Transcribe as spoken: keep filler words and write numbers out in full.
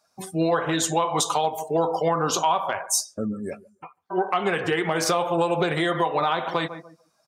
for his what was called four corners offense. Yeah. I'm going to date myself a little bit here, but when I played